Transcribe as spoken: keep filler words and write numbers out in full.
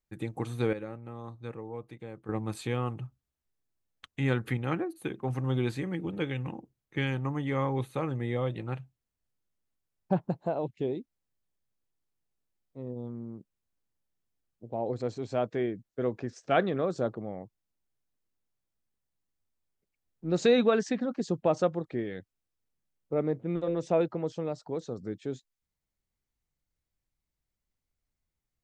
Si tienen cursos de verano, de robótica, de programación. Y al final, este, conforme crecí, me di cuenta que no, que no me llegaba a gustar ni me llegaba a llenar. Ok. Em, Wow, o sea, o sea, te, pero qué extraño, ¿no? O sea, como, no sé, igual es que creo que eso pasa porque realmente no, no sabe cómo son las cosas. De hecho, es-